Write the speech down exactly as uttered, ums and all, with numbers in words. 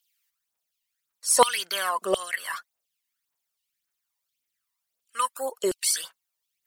Soli Deo Gloria. Luku yksi.